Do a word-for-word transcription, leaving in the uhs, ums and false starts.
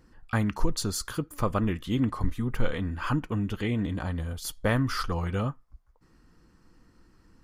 Ein kurzes Skript verwandelt jeden Computer in Handumdrehen in eine Spam-Schleuder.